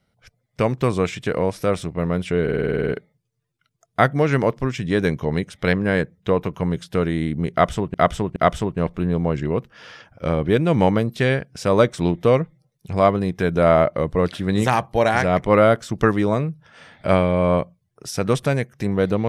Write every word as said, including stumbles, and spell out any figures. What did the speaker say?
v tomto zošite All Star Superman, čo je... Ak môžem odporučiť jeden komiks, pre mňa je toto komiks, ktorý mi absolútne, absolútne, absolútne ovplyvnil môj život. V jednom momente sa Lex Luthor, hlavný teda protivník, záporák, záporák supervillain, sa dostane k tým vedomostiam,